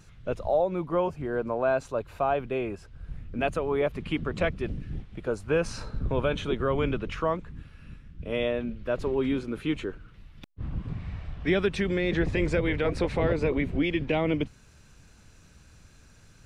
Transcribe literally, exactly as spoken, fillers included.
That's all new growth here in the last like five days. And that's what we have to keep protected, because this will eventually grow into the trunk, and that's what we'll use in the future. The other two major things that we've done so far is that we've weeded down in between